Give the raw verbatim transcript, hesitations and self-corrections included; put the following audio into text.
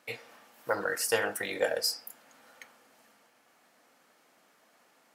Remember, it's different for you guys.